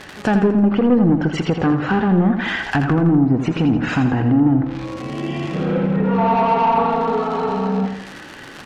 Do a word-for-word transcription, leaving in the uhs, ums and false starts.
Tandorina kely aloha izay nataontsika tamin'ny farany a alohan'ny hamonjy antsika ny fandalinana.